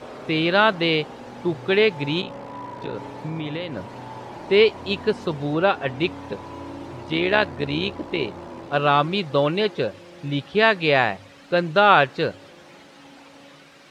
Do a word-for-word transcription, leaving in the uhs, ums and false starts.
तेरां दे टुकड़े ग्रीक च मिले न ते इक सबूरा एडिक्ट जेह्ड़ा ग्रीक ते अरामी दौनें च लिखेआ गेआ ऐ कंधार च